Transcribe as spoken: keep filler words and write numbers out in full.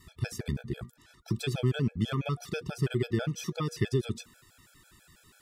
발생했는데요. 국제사회는 미얀마 쿠데타 세력에 대한 추가 제재 조치